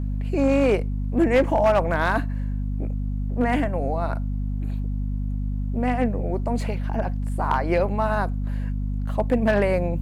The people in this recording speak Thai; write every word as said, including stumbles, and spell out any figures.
พี่มันไม่พอหรอกนะแม่หนูอ่ะแม่หนูต้องใช้ค่ารักษาเยอะมากเขาเป็นมะเร็ง